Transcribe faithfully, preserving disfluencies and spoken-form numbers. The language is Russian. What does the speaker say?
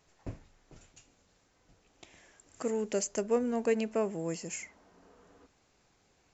круто с тобой много не повозишь